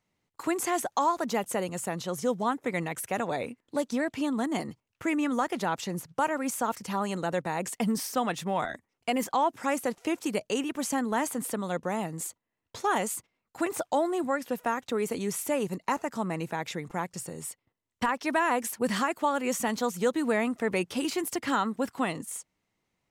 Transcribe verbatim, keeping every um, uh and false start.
Quince has all the jet-setting essentials you'll want for your next getaway, like European linen, premium luggage options, buttery soft Italian leather bags, and so much more. And is all priced at fifty to eighty percent less than similar brands. Plus, Quince only works with factories that use safe and ethical manufacturing practices. Pack your bags with high-quality essentials you'll be wearing for vacations to come with Quince.